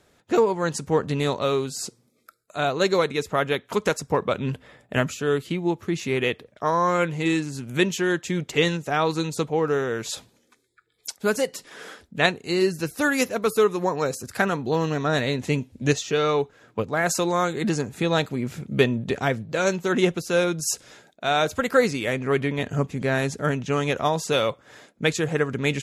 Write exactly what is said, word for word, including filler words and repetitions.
go over and support Daniil O's uh, Lego Ideas project. Click that support button, and I'm sure he will appreciate it on his venture to ten thousand supporters. So that's it. That is the thirtieth episode of the Want List. It's kind of blowing my mind. I didn't think this show would last so long. It doesn't feel like we've been, I've done thirty episodes. Uh, it's pretty crazy. I enjoy doing it. Hope you guys are enjoying it also. Make sure to head over to major